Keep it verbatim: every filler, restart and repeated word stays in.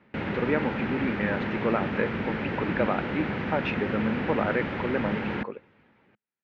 Troviamo figurine articolate o piccoli cavalli facili da manipolare con le mani piccole.